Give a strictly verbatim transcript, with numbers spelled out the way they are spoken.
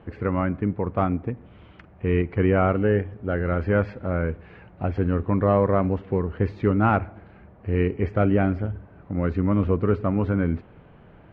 extremadamente importante. Eh, quería darle las gracias a, al señor Conrado Ramos por gestionar eh, esta alianza. Como decimos nosotros, estamos en el